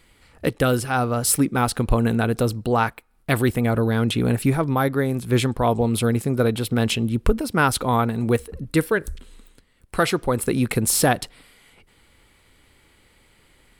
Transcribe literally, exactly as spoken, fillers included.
It does have a sleep mask component in that it does black everything out around you. And if you have migraines, vision problems, or anything that I just mentioned, you put this mask on, and with different pressure points that you can set,